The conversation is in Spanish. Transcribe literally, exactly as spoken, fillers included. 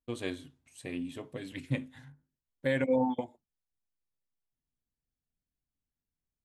Entonces se hizo pues bien. Pero